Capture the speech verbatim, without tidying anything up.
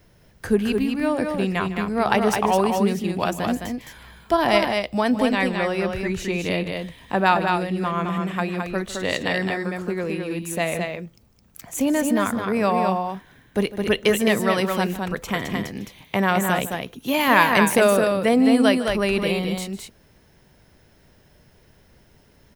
could he could be he real or could he not be real? real? I just, I just always, always knew he wasn't. wasn't. But, but one, one thing, thing I really, I really appreciated, appreciated about, about you and Mom and how you approached it, and I remember, remember clearly, clearly you would say, Santa's, Santa's not, not real, real but, it, but, but isn't it really fun, fun to pretend? pretend? And I was, and I was like, like, yeah. yeah. And so, and so then, then you like played, played into